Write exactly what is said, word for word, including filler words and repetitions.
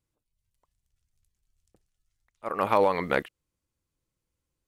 I don't know how long I'm back.